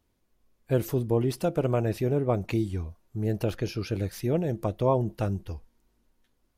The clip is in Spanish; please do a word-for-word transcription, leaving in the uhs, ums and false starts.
El futbolista permaneció en el banquillo, mientras que su selección empató a un tanto.